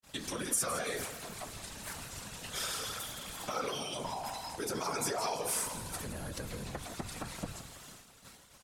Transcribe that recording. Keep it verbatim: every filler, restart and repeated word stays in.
Die Polizei. Hallo, bitte machen Sie auf.